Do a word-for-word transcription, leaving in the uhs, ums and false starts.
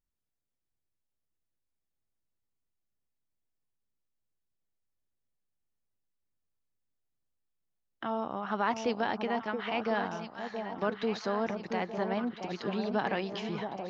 اه اه هبعتلك بقى كده كام حاجة، برضو صور بتاعت زمان تبقي تقولي لي بقى رأيك فيها.